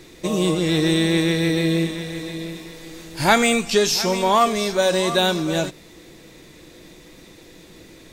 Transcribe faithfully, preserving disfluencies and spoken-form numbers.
همین که شما میبریدم